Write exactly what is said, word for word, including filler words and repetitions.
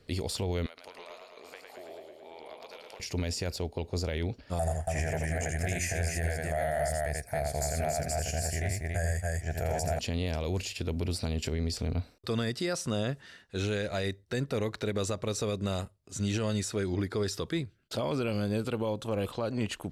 ich oslovujeme podľa veku alebo teda počtu mesiacov, koľko zrejú. Čiže robíme, že tri, šesť, deväť, dvanásť, pätnásť, osemnásť mesačné síry, že to je označenie, ale určite do budúcna niečo vymyslíme. To no je ti jasné, že aj tento rok treba zapracovať na znižovaní svojej uhlíkovej stopy? Samozrejme, netreba otvárať chladničku